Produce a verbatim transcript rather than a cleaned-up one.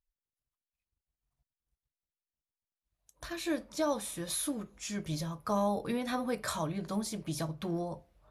它是教学素质比较高，因为他们会考虑的东西比较多。